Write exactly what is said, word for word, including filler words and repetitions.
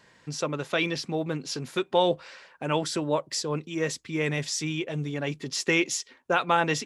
some of the finest moments in football, and also works on E S P N F C in the United States. That man is